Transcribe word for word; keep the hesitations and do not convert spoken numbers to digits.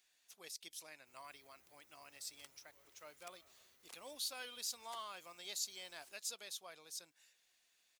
West Gippsland and ninety-one point nine S E N track Latrobe Valley. You can also listen live on the S E N app. That's the best way to listen.